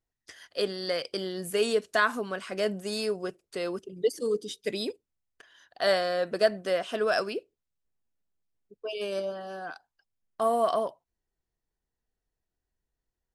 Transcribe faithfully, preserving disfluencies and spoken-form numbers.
ال- الزي بتاعهم والحاجات دي وت... وتلبسه وتشتريه. آه بجد حلوة قوي. و اه اه